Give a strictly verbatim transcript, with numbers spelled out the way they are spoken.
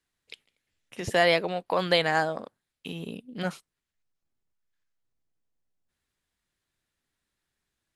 que estaría como condenado y no.